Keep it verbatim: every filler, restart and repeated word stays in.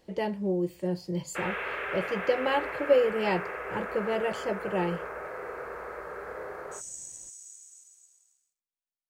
gyda'n hwdd nos nesaf. Felly dyma'r cyfeiriad ar gyfer y llyfrau.